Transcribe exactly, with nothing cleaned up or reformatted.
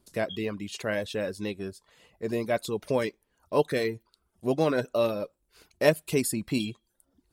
goddamn these trash ass niggas, and then got to a point, okay, we're going to uh, F K C P,